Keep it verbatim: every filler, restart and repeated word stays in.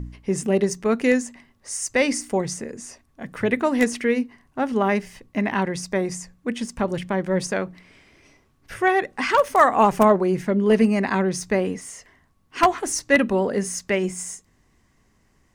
His latest book is Space Forces, A Critical History of Life in Outer Space, which is published by Verso. Fred, how far off are we from living in outer space? How hospitable is space?